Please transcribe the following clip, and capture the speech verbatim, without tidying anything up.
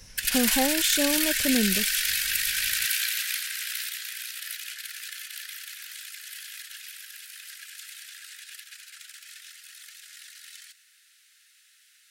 Her hair shone like a nimbus.